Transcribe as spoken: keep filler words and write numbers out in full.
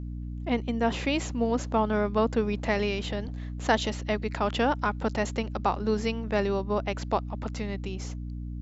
And industries most vulnerable to retaliation, such as agriculture, are protesting about losing valuable export opportunities.